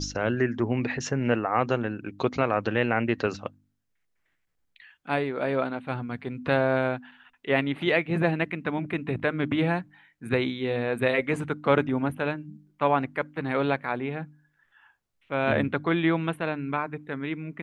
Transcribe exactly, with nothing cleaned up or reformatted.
بس اقلل الدهون بحيث ان العضل الكتله العضليه اللي عندي تظهر. ايوه ايوه انا فاهمك انت. يعني في اجهزه هناك انت ممكن تهتم بيها، زي زي اجهزه الكارديو مثلا، طبعا الكابتن هيقول لك عليها. مم. فانت كل يوم مثلا بعد التمرين ممكن